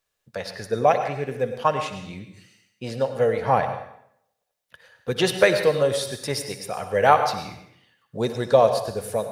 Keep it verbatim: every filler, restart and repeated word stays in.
best, because the likelihood of them punishing you is not very high. But just based on those statistics that I've read out to you with regards to the front